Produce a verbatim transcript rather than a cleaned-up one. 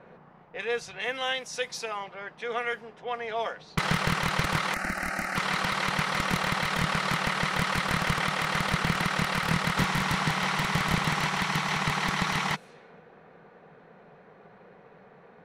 It is an inline six-cylinder, two hundred twenty horse.